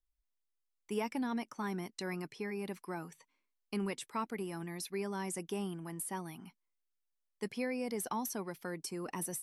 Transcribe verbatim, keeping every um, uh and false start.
The economic climate during a period of growth, in which property owners realize a gain when selling. The period is also referred to as a